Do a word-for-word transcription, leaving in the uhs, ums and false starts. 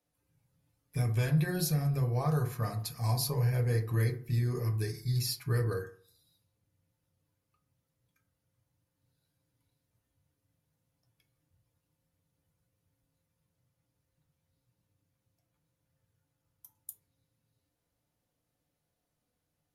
The vendors on the waterfront also have a great view of the East River.